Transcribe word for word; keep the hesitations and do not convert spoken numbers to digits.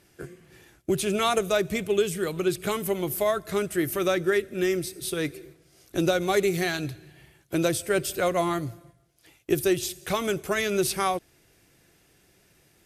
which is not of thy people Israel, but is come from a far country for thy great name's sake, and thy mighty hand, and thy stretched out arm. If they come and pray in this house,